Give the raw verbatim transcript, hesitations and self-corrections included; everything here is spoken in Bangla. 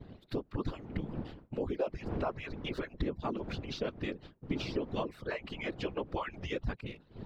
তো প্রধান ট্যুর মহিলাদের তাদের ইভেন্টে ভালো ফিনিশারদের বিশ্ব গলফ র্যাঙ্কিংয়ের জন্য পয়েন্ট দিয়ে থাকে।